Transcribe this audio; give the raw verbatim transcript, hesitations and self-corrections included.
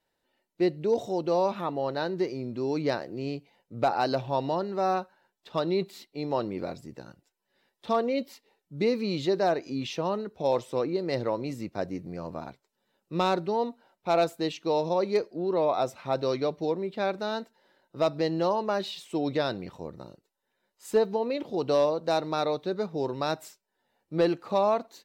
به دو خدا همانند این دو یعنی بعل-هامان و تانیت ایمان می‌ورزیدند. تانیت به ویژه در ایشان پارسایی مهرامیزی پدید می‌آورد. مردم پرستشگاه‌های او را از هدایا پر می‌کردند و به نامش سوگند می‌خوردند. سومین خدا در مراتب حرمت ملکارت